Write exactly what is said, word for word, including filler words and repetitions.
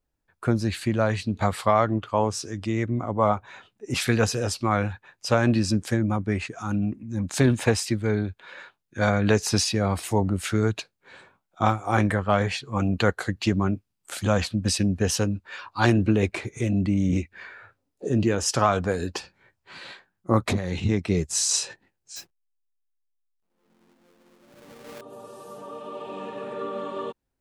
können sich vielleicht ein paar Fragen draus ergeben, aber ich will das erstmal zeigen. Diesen Film habe ich an einem Filmfestival äh, letztes Jahr vorgeführt, äh, eingereicht, und da kriegt jemand vielleicht ein bisschen besseren Einblick in die in die Astralwelt. Okay, hier geht's.